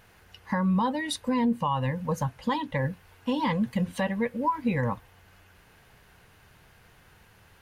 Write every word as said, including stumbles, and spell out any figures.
Her mother's grandfather was a planter and Confederate war hero.